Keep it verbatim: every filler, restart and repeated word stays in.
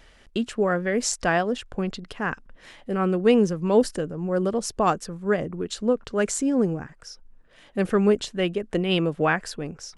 Each wore a very stylish pointed cap, and on the wings of most of them were little spots of red which looked like sealing wax, and from which they get the name of waxwings.